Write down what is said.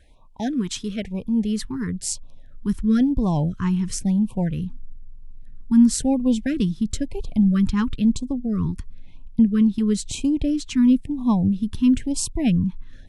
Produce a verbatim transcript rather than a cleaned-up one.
on which he had written these words, "With one blow I have slain forty." When the sword was ready, he took it and went out into the world. And when he was two days' journey from home, he came to a spring,